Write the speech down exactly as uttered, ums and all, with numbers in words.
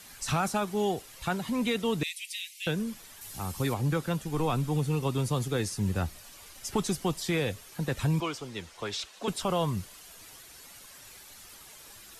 사사구 단 한 개도 내주지 않는 아, 거의 완벽한 투구로 완봉승을 거둔 선수가 있습니다. 스포츠 스포츠의 한때 단골 손님, 거의 식구처럼